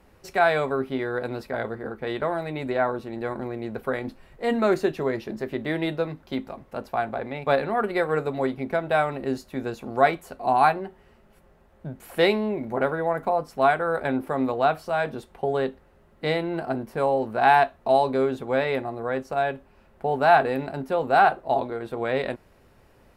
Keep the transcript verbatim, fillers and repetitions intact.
this guy over here and this guy over here, okay? You don't really need the hours and you don't really need the frames in most situations. If you do need them, keep them. That's fine by me. But in order to get rid of them, what you can come down is to this right on thing, whatever you want to call it, slider, and from the left side, just pull it in until that all goes away, and on the right side, pull that in until that all goes away. And